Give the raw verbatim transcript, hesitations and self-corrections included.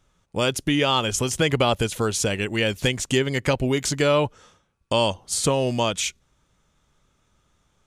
Let's be honest. Let's think about this for a second. We had Thanksgiving a couple weeks ago. Oh, so much.